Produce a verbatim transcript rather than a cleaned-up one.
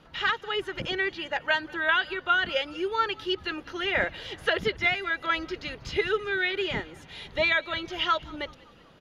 pathways of energy that run throughout your body, and you want to keep them clear. So today we're going to do two meridians. They are going to help